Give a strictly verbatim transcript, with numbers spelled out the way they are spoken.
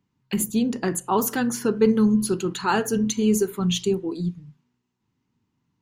Es dient als Ausgangsverbindung zur Totalsynthese von Steroiden.